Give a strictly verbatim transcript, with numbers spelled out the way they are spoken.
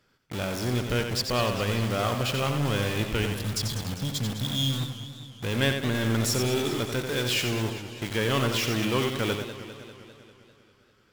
להאזין לפרק מספר ארבעים וארבע שלנו, היפר-אינפלציה. באמת מנסה לתת איזשהו היגיון, איזשהו לוגיקה